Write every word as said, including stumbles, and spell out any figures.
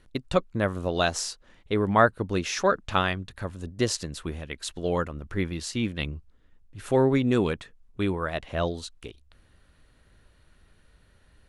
It took, nevertheless, a remarkably short time to cover the distance we had explored on the previous evening. Before we knew it, we were at Hell's Gate.